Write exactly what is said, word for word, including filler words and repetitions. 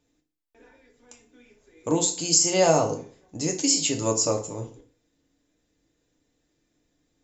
русские сериалы две тысячи двадцатого